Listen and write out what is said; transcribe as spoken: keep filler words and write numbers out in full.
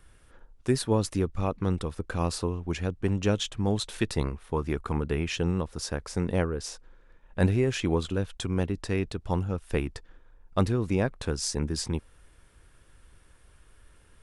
This was the apartment of the castle which had been judged most fitting for the accommodation of the Saxon heiress, and here she was left to meditate upon her fate until the actors in this new